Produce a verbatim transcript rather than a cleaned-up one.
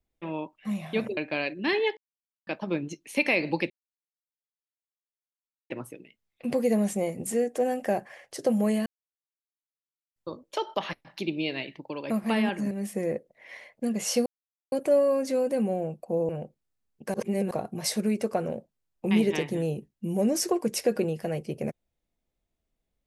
もはいはい。よくあるから、なんやか多分じ世界がボケてますよね。ボケてますね。ずーっとなんか、ちょっともや、そうちょっとはっきり見えないところがいっわかります、わかぱいある。ります。なんか仕事上でも、こう、学年とか、まあ、書類とかのをは見るいはいはい。ときに、ものすごく近くに行かないといけない。